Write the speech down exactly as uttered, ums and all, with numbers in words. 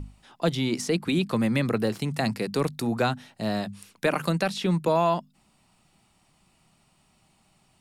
Oggi sei qui come membro del think tank Tortuga eh, per raccontarci un po'